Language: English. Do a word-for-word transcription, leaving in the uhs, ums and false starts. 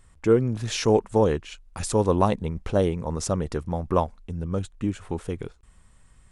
During this short voyage I saw the lightning playing on the summit of Mont Blanc in the most beautiful figures.